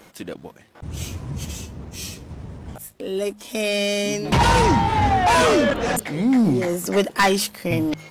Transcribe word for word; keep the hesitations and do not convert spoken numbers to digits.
to that boy. Licking. Mm. Yes, with ice cream.